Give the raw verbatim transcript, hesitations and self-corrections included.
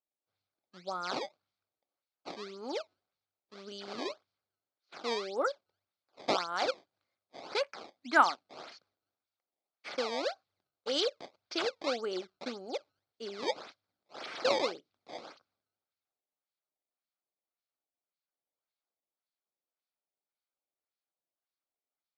One, two, three, four, five, six dots. So, eight take away two is eight.